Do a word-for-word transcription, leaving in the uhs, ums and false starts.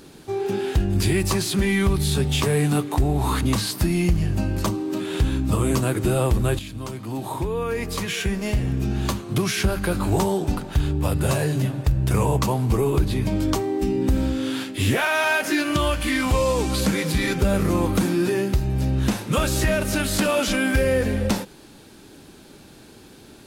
Дети смеются, чай на кухне стынет, но иногда в ночной глухой тишине душа, как волк, по дальним тропам бродит. Я одинокий волк среди дорог и лет, но сердце все же верит.